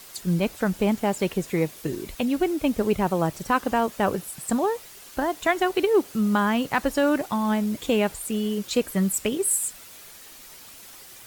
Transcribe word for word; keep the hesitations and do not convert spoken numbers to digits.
It's from Nick from Fantastic History of Food. And you wouldn't think that we'd have a lot to talk about that was similar, but turns out we do. My episode on K F C Chicks in Space